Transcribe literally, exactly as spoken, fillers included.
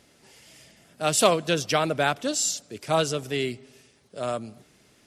Uh, so does John the Baptist, because of the um,